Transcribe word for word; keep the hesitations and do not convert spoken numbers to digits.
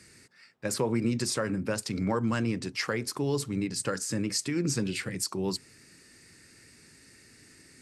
That's why we need to start investing more money into trade schools. We need to start sending students into trade schools.